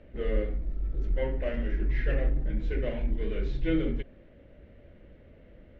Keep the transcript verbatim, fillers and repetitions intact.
Uh, it's about time I should shut up and sit down because I still am thinking.